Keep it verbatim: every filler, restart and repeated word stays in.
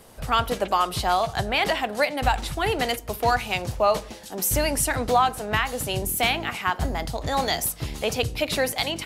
Prompted the bombshell, Amanda had written about twenty minutes beforehand, quote, "I'm suing certain blogs and magazines saying I have a mental illness. They take pictures anytime